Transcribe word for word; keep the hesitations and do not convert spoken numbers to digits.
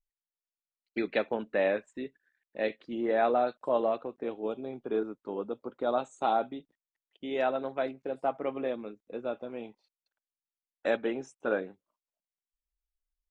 E o que acontece é que ela coloca o terror na empresa toda, porque ela sabe que ela não vai enfrentar problemas. Exatamente. É bem estranho.